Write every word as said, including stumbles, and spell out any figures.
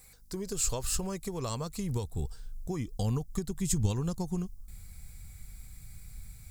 তুমি তো সব সময় কেবল আমাকেই বকো, কই অনককে তো কিছু বলো না কখনো?